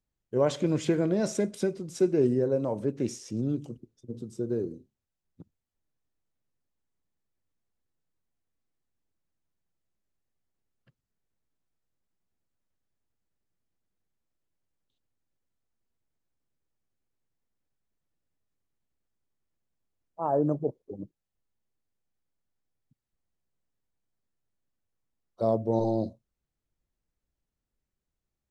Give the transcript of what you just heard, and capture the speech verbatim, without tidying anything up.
Eu acho que não chega nem a cem por cento do C D I, ela é noventa e cinco por cento do C D I. Ah, aí não compensa. Tá bom.